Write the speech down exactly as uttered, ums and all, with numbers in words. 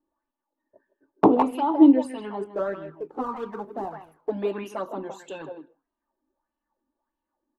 When he saw Henderson in his garden, he crawled over the fence and made himself understood.